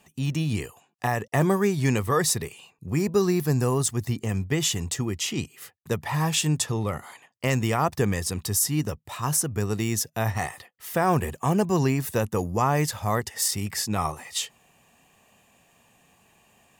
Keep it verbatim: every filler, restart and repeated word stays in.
E D U. At Emory University, we believe in those with the ambition to achieve, the passion to learn, and the optimism to see the possibilities ahead. Founded on a belief that the wise heart seeks knowledge.